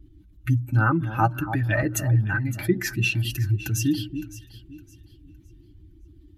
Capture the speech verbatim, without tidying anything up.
Vietnam hatte bereits eine lange Kriegsgeschichte hinter sich.